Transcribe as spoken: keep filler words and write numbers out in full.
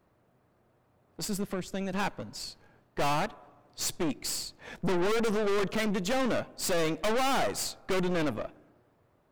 This is the first thing that happens. God speaks. The word of the Lord came to Jonah, saying, "Arise, go to Nineveh."